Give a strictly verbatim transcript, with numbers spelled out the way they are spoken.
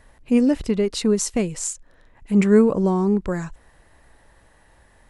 He lifted it to his face and drew a long breath.